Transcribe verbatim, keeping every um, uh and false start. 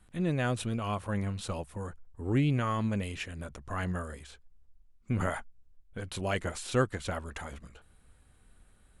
an announcement offering himself for re-nomination at the primaries. It's like a circus advertisement.